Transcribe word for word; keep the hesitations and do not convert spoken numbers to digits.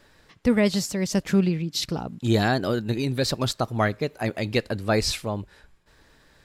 to register sa Truly Rich Club. Yan. O, nag-invest ako sa stock market. I, I get advice from